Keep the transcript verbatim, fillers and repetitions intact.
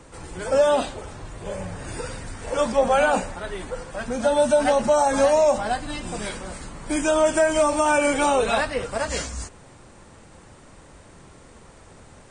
Alah. Loco, pará. Me está matando a palo, vos. Me está matando a palo, cabrón. Parate, parate.